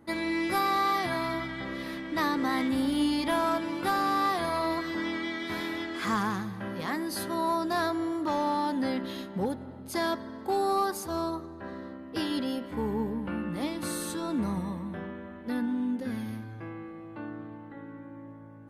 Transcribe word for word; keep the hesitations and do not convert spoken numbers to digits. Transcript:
나만 이런가요? 하얀 손 한 번을 못 잡고서 이리 보낼 순 없는데